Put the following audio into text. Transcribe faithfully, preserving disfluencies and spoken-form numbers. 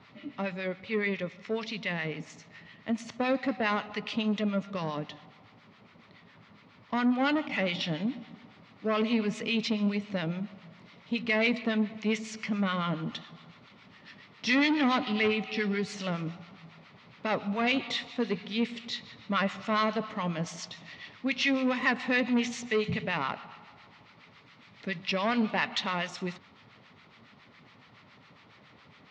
over a period of forty days and spoke about the kingdom of God. On one occasion, while he was eating with them, he gave them this command: "Do not leave Jerusalem, but wait for the gift my Father promised, which you have heard me speak about. For John baptized with